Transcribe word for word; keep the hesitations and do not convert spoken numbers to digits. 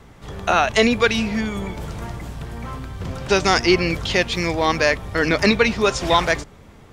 Uh, anybody who does not aid in catching the Lombax, or no, anybody who lets the Lombax